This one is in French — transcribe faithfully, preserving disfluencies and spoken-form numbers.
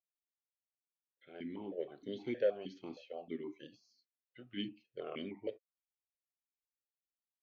Elle est membre du conseil d'administration de l'Office public de la langue bretonne.